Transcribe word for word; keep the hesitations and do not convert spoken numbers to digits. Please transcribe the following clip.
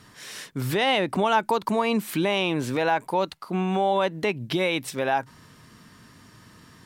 וכמו להקות כמו In Flames, ולהקות כמו The Gates, ולהקות